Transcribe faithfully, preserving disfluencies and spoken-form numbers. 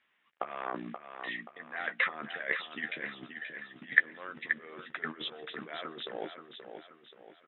Um, um, in that context, you can you can you can learn from those good results and bad results.